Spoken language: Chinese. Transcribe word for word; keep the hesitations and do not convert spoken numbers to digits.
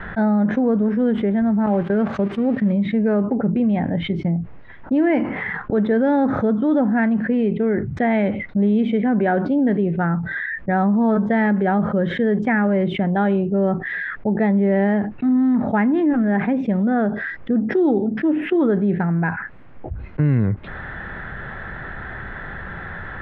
嗯，出国读书的学生的话，我觉得合租肯定是一个不可避免的事情。因为我觉得合租的话，你可以就是在离学校比较近的地方，然后在比较合适的价位选到一个我感觉嗯环境什么的还行的就住住宿的地方吧。嗯。